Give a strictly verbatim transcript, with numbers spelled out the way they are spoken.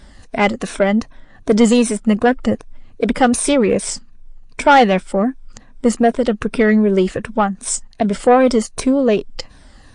added the friend. "The disease is neglected. It becomes serious. Try, therefore, this method of procuring relief at once, and before it is too late."